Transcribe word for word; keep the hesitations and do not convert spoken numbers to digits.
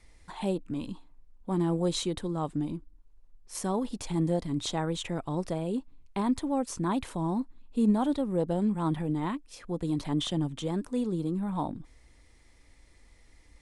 hate me when I wish you to love me." So he tended and cherished her all day, and towards nightfall, he knotted a ribbon round her neck with the intention of gently leading her home.